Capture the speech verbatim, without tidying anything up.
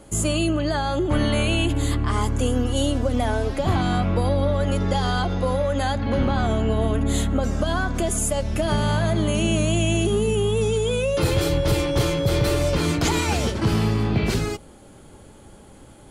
Simulang muli, ating iwan ang kahapon, itapon at bumangon, magbaka sakali.